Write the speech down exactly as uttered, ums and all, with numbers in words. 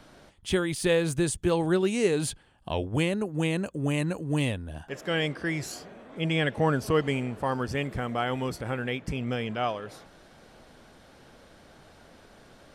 Cherry says this bill really is a win-win-win-win. It's going to increase Indiana corn and soybean farmers' income by almost one hundred eighteen million dollars.